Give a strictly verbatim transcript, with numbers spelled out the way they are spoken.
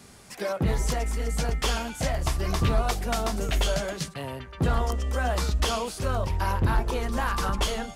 Girl, if sex is a contest, then you're coming first. And don't rush, go slow. I, I cannot, I'm